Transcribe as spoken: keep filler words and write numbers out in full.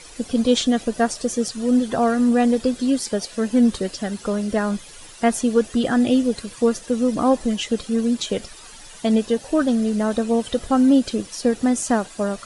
The condition of Augustus's wounded arm rendered it useless for him to attempt going down, as he would be unable to force the room open should he reach it, and it accordingly now devolved upon me to exert myself for our